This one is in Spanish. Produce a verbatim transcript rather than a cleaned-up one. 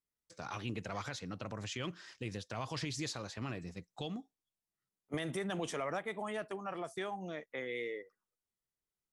alguien que trabajase en otra profesión, le dices, trabajo seis días a la semana, y te dice, ¿cómo? Me entiende mucho. La verdad que con ella tengo una relación eh,